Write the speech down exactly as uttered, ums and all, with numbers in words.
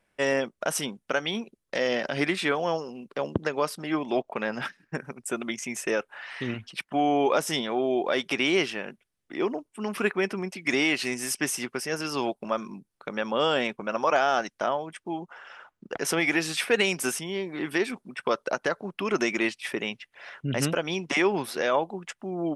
É, assim, pra mim, é, a religião é um, é um negócio meio louco, né? Sendo bem sincero. Sim. Que, tipo, assim, o, a igreja, eu não, não frequento muito igrejas em específico, assim, às vezes eu vou com, uma, com a minha mãe, com a minha namorada e tal, tipo, são igrejas diferentes, assim, e vejo, tipo, at- até a cultura da igreja é diferente. Mas Uhum. pra mim, Deus é algo, tipo,